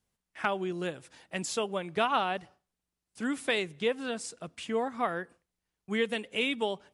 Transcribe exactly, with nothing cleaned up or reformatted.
how we live. And so when God, through faith, gives us a pure heart, we are then able